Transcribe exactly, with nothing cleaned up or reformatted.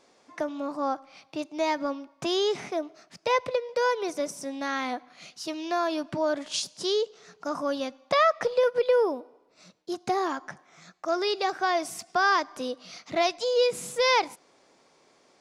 Під небом тихим, в теплім домі засинаю, зі мною поруч ті, кого я так люблю. І так, коли лягаю спати, радіє серце.